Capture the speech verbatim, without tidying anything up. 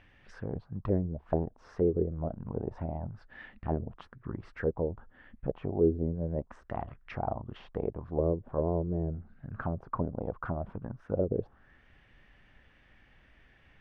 Saracen tearing the fat, savory mutton with his hands. Tommy watched the grease trickle. Petra was in an ecstatic, childish state of love for all men, and consequently of confidence that others